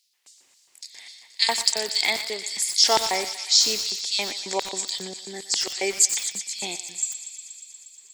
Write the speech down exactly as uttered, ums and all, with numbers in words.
After the end of the strike, she became involved in women's rights campaigns.